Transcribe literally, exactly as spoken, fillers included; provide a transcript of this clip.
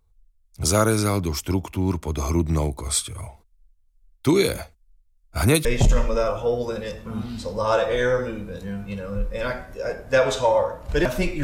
Zarezal do štruktúr pod hrudnou kosťou. Tu je. Hneď... bass drum without a hole in it. It's a lot of air movement, you know, and I, I, that was hard. But I think